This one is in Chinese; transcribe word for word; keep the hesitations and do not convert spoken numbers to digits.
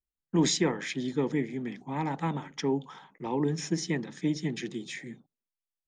路希尔是一个位于美国阿拉巴马州劳伦斯县的非建制地区。